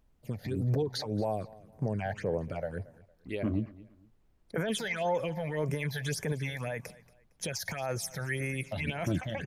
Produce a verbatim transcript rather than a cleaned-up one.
It looks a lot more natural and better. Yeah. Mm-hmm. Eventually, all open world games are just going to be like Just Cause three, you know?